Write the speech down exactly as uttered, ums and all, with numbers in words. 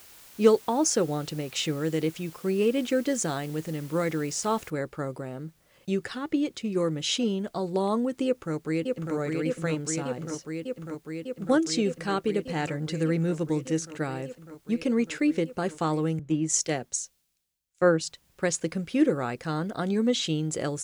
You'll also want to make sure that if you created your design with an embroidery software program, you copy it to your machine along with the appropriate embroidery frame size. Once you've copied a pattern to the removable disk drive, you can retrieve it by following these steps. First, press the computer icon on your machine's L